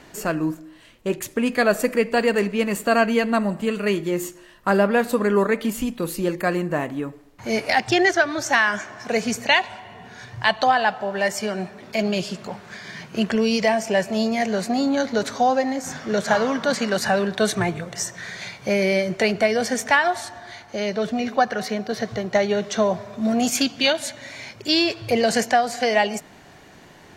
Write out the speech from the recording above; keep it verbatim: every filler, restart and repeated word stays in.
Salud, explica la secretaria del Bienestar Ariadna Montiel Reyes al hablar sobre los requisitos y el calendario. Eh, ¿A quiénes vamos a registrar? A toda la población en México, incluidas las niñas, los niños, los jóvenes, los adultos y los adultos mayores. Eh, en treinta y dos estados, eh, dos mil cuatrocientos setenta y ocho municipios y en los estados federales.